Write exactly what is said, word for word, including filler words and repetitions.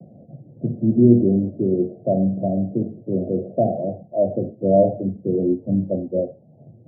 This video game series, Final Fantasy Splinter Cell, offers broad inspiration from the